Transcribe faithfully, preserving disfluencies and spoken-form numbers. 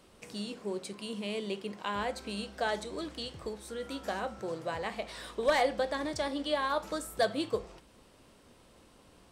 की हो चुकी हैं, लेकिन आज भी काजोल की खूबसूरती का बोलबाला है। वेल बताना चाहेंगे आप सभी को